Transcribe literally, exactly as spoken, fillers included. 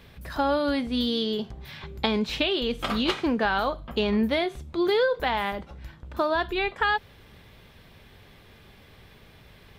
Cozy. And Chase, you can go in this blue bed. Pull up your cup.